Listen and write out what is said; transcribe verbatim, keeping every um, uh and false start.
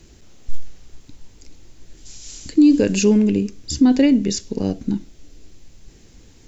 книга джунглей смотреть бесплатно